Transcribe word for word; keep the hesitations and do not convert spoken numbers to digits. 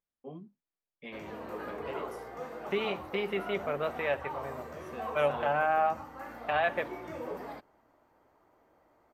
boom en los bacterias. Sí, sí, sí, sí, por dos días, sí, lo mismo. Sí, Pero sale. cada, cada F